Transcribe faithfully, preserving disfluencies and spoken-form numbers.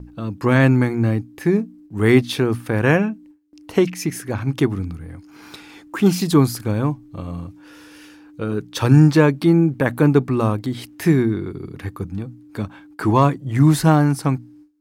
어, 브라이언 맥나이트, 레이첼 페렐, 테이크 식스가 함께 부른 노래예요. 퀸시 존스가요. 어, 어, 전작인 Back on the Block이 히트를 했거든요. 그러니까 그와 유사한 성